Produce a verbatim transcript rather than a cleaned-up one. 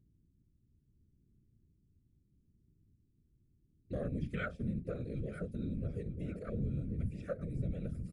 ما هي المشكلة عشان انت ال- الوسط المحيط بيك او ال- مفيش حد من زمايلك